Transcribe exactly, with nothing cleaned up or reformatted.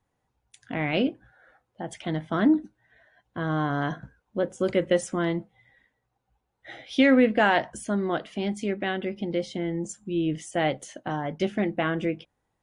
All right, that's kind of fun. Uh, let's look at this one. Here we've got somewhat fancier boundary conditions. We've set uh, different boundary